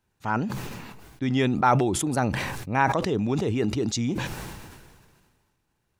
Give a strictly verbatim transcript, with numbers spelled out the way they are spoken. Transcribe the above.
phán. Tuy nhiên, bà bổ sung rằng Nga có thể muốn thể hiện thiện chí